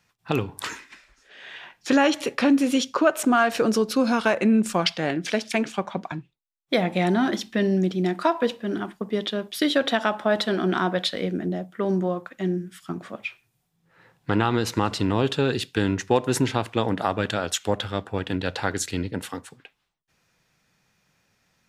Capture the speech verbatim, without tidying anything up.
Hallo. Vielleicht können Sie sich kurz mal für unsere ZuhörerInnen vorstellen. Vielleicht fängt Frau Kopp an. Ja, gerne. Ich bin Medina Kopp, ich bin approbierte Psychotherapeutin und arbeite eben in der Blomburg in Frankfurt. Mein Name ist Martin Nolte, ich bin Sportwissenschaftler und arbeite als Sporttherapeut in der Tagesklinik in Frankfurt.